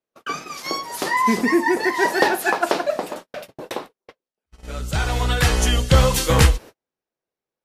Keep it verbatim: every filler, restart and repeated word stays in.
Cause I don't wanna let you go, go.